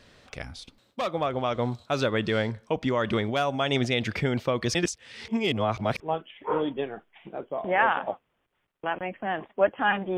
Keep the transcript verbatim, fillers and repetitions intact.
Cast. Welcome, welcome, welcome. How's everybody doing? Hope you are doing well. My name is Andrew Kuhn. Focus. It is lunch, early dinner. That's all. Yeah, That's all. That makes sense. What time do you